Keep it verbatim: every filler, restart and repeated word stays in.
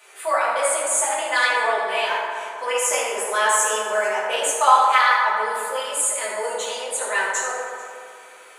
For a missing seventy-nine-year-old man, police say he was last seen wearing a baseball hat, a blue fleece, and blue jeans around Turk